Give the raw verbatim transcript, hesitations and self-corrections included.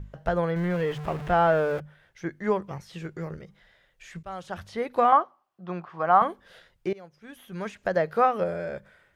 pas dans les murs et je parle pas, euh, je hurle, enfin si je hurle, mais je suis pas un charretier quoi, donc voilà. Et en plus, moi je suis pas d'accord, euh,